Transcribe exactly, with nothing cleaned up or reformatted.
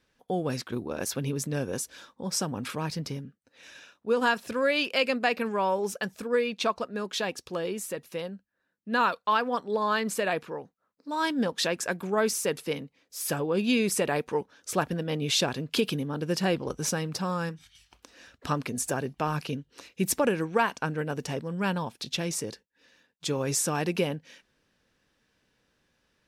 always grew worse when he was nervous or someone frightened him. "We'll have three egg and bacon rolls and three chocolate milkshakes, please," said Finn. "No, I want lime," said April. "Lime milkshakes are gross," said Finn. "So are you," said April, slapping the menu shut and kicking him under the table at the same time. Pumpkin started barking. He'd spotted a rat under another table and ran off to chase it. Joy sighed again